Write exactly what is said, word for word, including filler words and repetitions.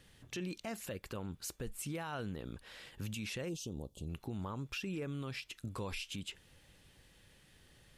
czyli efektom specjalnym. W dzisiejszym odcinku mam przyjemność gościć